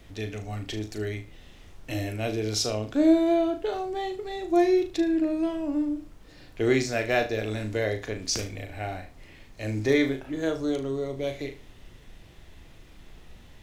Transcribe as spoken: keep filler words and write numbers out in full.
Did the one, two, three. And I did a song, girl, don't make me wait too long. The reason I got that, Lynn Barry couldn't sing that high. And David, you have reel to reel back here?